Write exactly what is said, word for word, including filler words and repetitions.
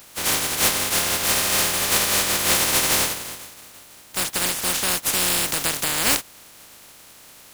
Poštovani slušalci, dobar dan.